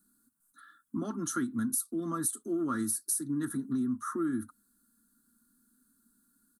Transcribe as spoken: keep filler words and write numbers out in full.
Modern treatments almost always significantly improve